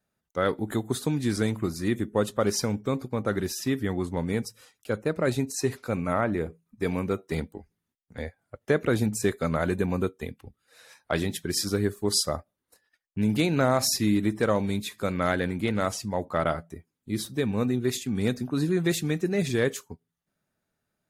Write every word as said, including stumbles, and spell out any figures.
Tá? O que eu costumo dizer, inclusive, pode parecer um tanto quanto agressivo em alguns momentos, que até para a gente ser canalha demanda tempo. Né? Até para a gente ser canalha demanda tempo. A gente precisa reforçar. Ninguém nasce literalmente canalha, ninguém nasce mau caráter. Isso demanda investimento, inclusive investimento energético.